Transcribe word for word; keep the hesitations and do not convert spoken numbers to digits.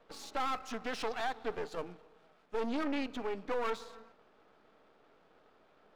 stop judicial activism, then you need to endorse